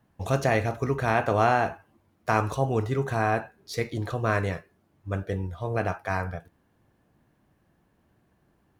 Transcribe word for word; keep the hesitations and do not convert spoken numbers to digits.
ผมเข้าใจครับคุณลูกค้าแต่ว่าตามข้อมูลที่ลูกค้าเช็กอินเข้ามาเนี่ยมันเป็นห้องระดับกลางแบบ